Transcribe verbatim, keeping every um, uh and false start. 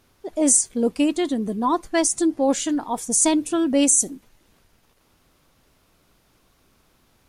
The town is located in the northwestern portion of the Central Basin.